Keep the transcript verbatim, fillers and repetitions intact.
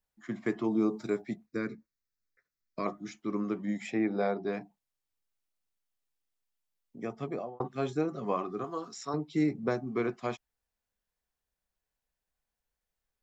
külfet oluyor, trafikler artmış durumda büyük şehirlerde. Ya tabii avantajları da vardır ama sanki ben böyle taş